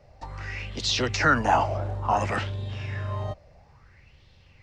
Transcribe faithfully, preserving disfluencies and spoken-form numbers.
It's your turn now, Oliver.